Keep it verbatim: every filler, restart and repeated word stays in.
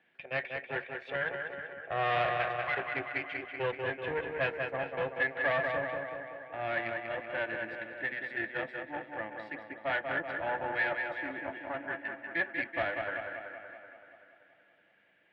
connections are concerned. Uh, it has quite a few features built into it. It has its own built-in crossover. Uh, you'll note that it is continuously adjustable from sixty-five hertz all the way up to one hundred fifty-five hertz.